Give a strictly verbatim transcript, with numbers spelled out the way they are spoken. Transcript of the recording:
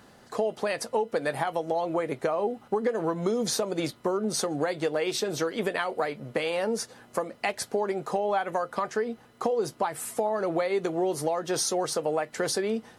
coal plants open that have a long way to go. We're going to remove some of these burdensome regulations or even outright bans from exporting coal out of our country. Coal is by far and away the world's largest source of electricity.